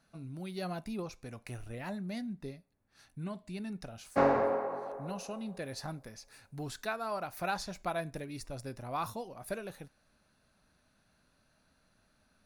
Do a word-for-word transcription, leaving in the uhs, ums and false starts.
muy llamativos, pero que realmente no tienen trasfondo, no son interesantes. Buscad ahora frases para entrevistas de trabajo, hacer el ejercicio.